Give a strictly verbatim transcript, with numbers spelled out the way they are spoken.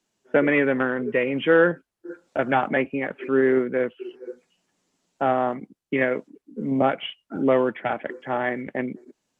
so many of them are in danger of not making it through this, um, you know, much lower traffic time. And